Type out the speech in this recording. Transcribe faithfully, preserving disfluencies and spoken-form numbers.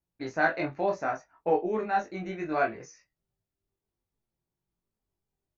Pisar en fosas o urnas individuales.